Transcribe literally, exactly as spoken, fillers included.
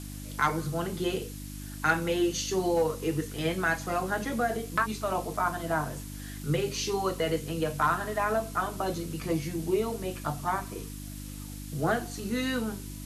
I was going to get. I made sure it was in my twelve hundred budget. You start off with five hundred dollars. Make sure that it's in your five hundred dollar um, budget, because you will make a profit. Once you